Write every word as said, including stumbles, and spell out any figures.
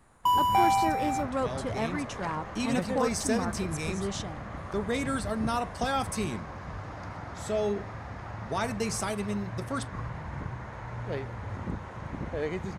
Of course, there is a rope to every trap, even if you play seventeen games. The Raiders are not a playoff team. So, why did they sign him in the first? Hey, hey, just